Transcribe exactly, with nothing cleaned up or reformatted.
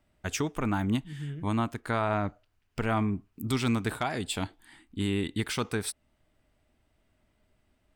а чув принаймні, mm-hmm. вона така прям дуже надихаюча. І якщо ти